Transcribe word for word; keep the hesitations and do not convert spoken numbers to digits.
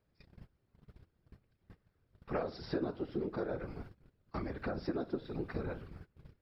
Fransız Senatosu'nun kararı mı? Amerikan Senatosu'nun kararı mı?